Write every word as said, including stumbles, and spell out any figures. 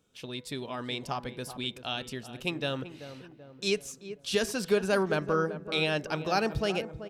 Actually, to our main topic this week, uh, Tears of the Kingdom. It's just as good as I remember, and I'm glad I'm playing it